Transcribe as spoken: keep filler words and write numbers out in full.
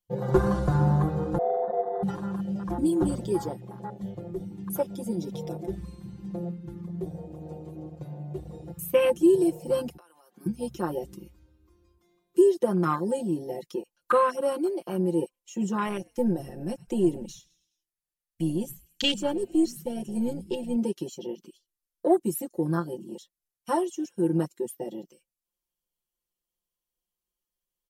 Bin Bir Gece sekizinci kitap. Sədli ilə Firəng arvadının hekayəti. Bir də nağıl eləyirlər ki, Qahirənin əmiri Şücaəddin Məhəmməd deyirmiş: biz gecəni bir Sədlinin evində keçirirdik. O bizi qonaq eləyir, hər cür hörmət göstərirdi.